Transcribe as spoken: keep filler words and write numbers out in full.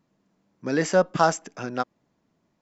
Melissa passed her number